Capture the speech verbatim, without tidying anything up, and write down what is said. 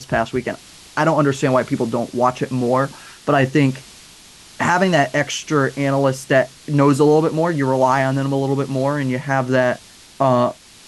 past weekend. I don't understand why people don't watch it more, but I think having that extra analyst that knows a little bit more, you rely on them a little bit more, and you have that uh,